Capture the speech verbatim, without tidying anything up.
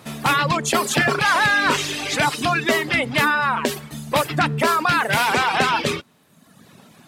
Получил вчера, шлепнули меня, вот так комара.